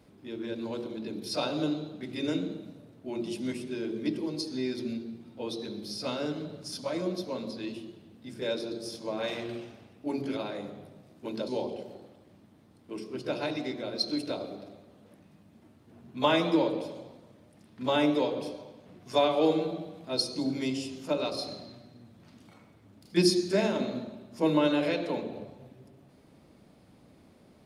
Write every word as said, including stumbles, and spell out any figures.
Wir werden heute mit dem Psalmen beginnen und ich möchte mit uns lesen aus dem Psalm zweiundzwanzig, die Verse zwei und drei und das Wort. So spricht der Heilige Geist durch David. Mein Gott, mein Gott, warum hast du mich verlassen? Bist fern von meiner Rettung.